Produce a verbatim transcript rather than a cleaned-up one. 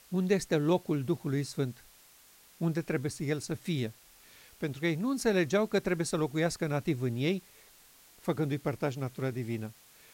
unde este locul Duhului Sfânt, unde trebuie să el să fie. Pentru că ei nu înțelegeau că trebuie să locuiască nativ în ei, făcându-i părtași natura divină.